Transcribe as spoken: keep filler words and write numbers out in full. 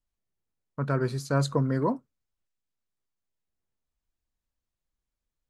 O tal vez si estás conmigo.